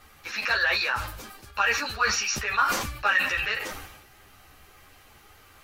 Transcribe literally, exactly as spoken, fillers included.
La I A parece un buen sistema para entender